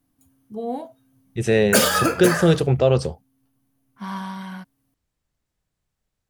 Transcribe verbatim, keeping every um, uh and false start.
뭐? 이제 접근성이 조금 떨어져. 아,